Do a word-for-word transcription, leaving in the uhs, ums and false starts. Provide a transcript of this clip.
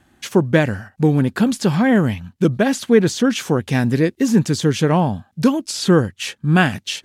for better. But when it comes to hiring, the best way to search for a candidate isn't to search at all. Don't search, match